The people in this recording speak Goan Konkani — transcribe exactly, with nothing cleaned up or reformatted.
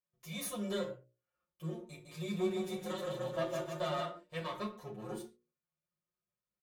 ती सुंदर, तूं इतली बरी चित्रां काडपाक शकता हें म्हाका खबरूच